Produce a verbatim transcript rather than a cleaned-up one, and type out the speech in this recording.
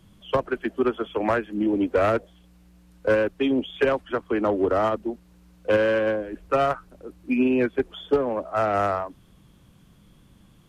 Só a prefeitura já são mais de mil unidades. É, tem um C E L que já foi inaugurado. É, está em execução a,